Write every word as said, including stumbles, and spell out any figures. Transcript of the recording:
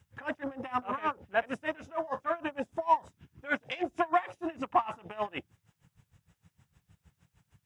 countrymen down the road. That's to say there's no alternative is false. There's insurrection is a possibility.